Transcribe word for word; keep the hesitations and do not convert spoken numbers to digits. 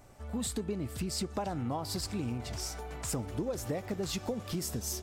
Custo-benefício para nossos clientes. São duas décadas de conquistas.